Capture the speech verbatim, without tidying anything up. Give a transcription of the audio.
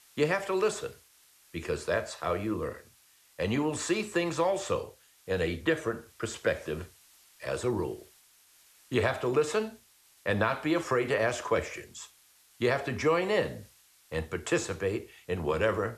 You have to listen, because that's how you learn. And you will see things also in a different perspective as a rule. You have to listen and not be afraid to ask questions. You have to join in and participate in whatever